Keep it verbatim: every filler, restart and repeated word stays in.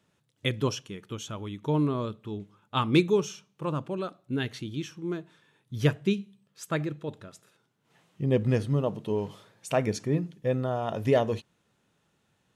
εντός και εκτός εισαγωγικών του Amigos. Πρώτα απ' όλα να εξηγήσουμε γιατί Stagger Podcast. Είναι εμπνευσμένο από το Stagger Screen, ένα διαδοχικό